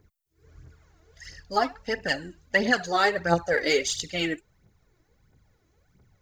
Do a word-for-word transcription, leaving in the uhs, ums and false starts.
Like Pippin, they had lied about their age to gain